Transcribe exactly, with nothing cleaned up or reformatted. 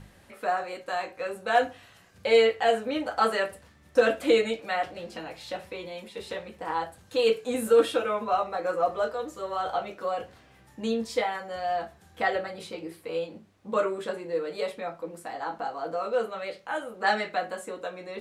felvétel közben. Ez mind azért történik, mert nincsenek se fényeim, se semmi, tehát két izzósorom van meg az ablakom, szóval amikor nincsen kellő mennyiségű fény, borús az idő, vagy ilyesmi, akkor muszáj lámpával dolgoznom, és ez nem éppen tesz jót a minőségre.